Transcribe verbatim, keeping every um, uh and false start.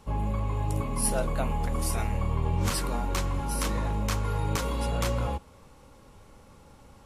circumflexion. Let's go.